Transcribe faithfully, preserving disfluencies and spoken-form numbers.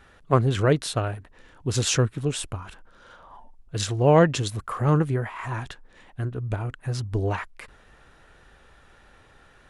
On his right side was a circular spot, as large as the crown of your hat and about as black.